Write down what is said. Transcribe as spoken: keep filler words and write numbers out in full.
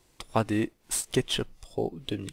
trois D SketchUp Pro deux mille.